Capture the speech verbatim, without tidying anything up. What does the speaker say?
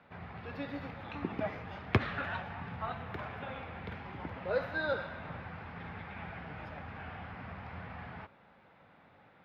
对对对对，来，来。